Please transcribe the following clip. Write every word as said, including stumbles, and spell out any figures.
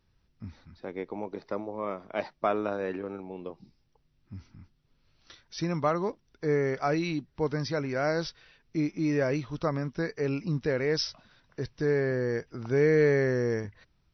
Uh-huh. O sea que como que estamos a, a espaldas de ellos en el mundo. Uh-huh. Sin embargo, eh, hay potencialidades y, y de ahí justamente el interés este de